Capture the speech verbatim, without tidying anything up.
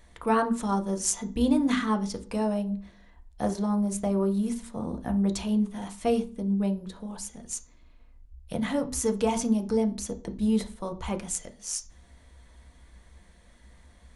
Grandfathers had been in the habit of going as long as they were youthful and retained their faith in winged horses, in hopes of getting a glimpse at the beautiful Pegasus.